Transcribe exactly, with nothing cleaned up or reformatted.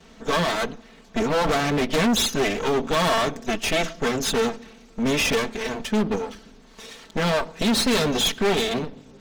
God, behold, I am against thee, O Gog, the chief prince of Meshech and Tubal. Now, you see on the screen